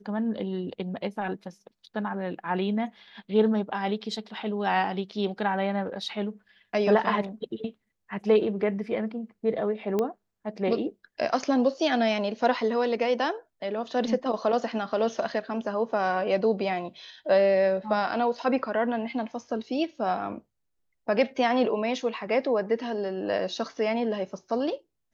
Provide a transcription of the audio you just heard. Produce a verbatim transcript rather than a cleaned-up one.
كمان ال- المقاس على الفس- الفستان على علينا غير ما يبقى عليكي شكله حلو عليكي، ممكن عليا انا ما يبقاش حلو. ايوه فلا فاهمه. هتلاقي هتلاقي بجد في اماكن كتير قوي حلوه بص هتلاقي. اصلا بصي انا يعني الفرح اللي هو اللي جاي ده اللي هو في شهر مم. ستة، هو خلاص احنا خلاص في اخر خمسة اهو فيا دوب يعني. آه، اه فانا واصحابي قررنا ان احنا نفصل فيه ف... فجبت يعني القماش والحاجات ووديتها للشخص يعني اللي هيفصل لي.